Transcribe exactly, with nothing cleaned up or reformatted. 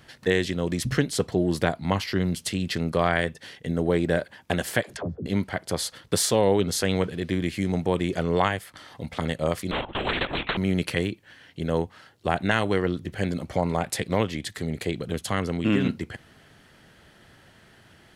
There's, you know, these principles that mushrooms teach and guide in the way that and affect us, impact us, the soul in the same way that they do the human body and life on planet Earth, you know, the way that we communicate, you know, like now we're dependent upon like technology to communicate, but there's times when we mm. didn't depend.